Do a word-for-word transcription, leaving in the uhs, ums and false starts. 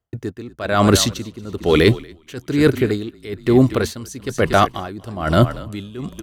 സാഹിത്യത്തിൽ പരാമർശിച്ചിരിക്കുന്നത് പോലെ ക്ഷത്രിയർക്കിടയിൽ ഏറ്റവും പ്രശംസിക്കപ്പെട്ട ആയുധമാണ് വില്ലും